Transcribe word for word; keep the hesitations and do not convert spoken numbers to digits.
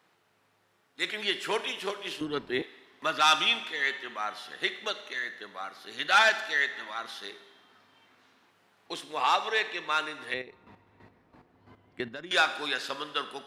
लेकिन ये छोटी छोटी सूरतें मज़ामीन के एतबार से, हिकमत के एतबार से, हिदायत के एतबार से उस मुहावरे के मानिंद है कि दरिया को या समंदर को